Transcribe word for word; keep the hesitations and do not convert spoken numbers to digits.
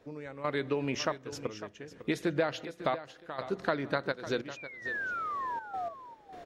unu ianuarie două mii șaptesprezece, este de așteptat ca atât calitatea rezerviștilor